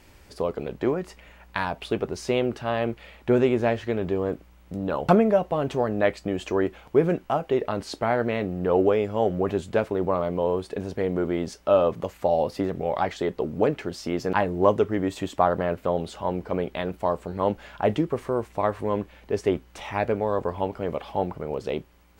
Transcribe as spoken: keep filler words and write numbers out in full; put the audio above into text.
Still like going to do it? Absolutely, but at the same time, do I think he's actually going to do it? No. Coming up onto our next news story, we have an update on Spider-Man No Way Home, which is definitely one of my most anticipated movies of the fall season, or actually at the winter season. I love the previous two Spider-Man films, Homecoming and Far From Home. I do prefer Far From Home just a tad bit more over Homecoming, but Homecoming was a